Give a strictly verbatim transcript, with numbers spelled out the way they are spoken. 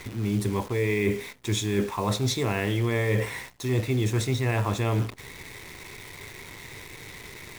你怎么会就是跑到新西兰？因为之前听你说新西兰好像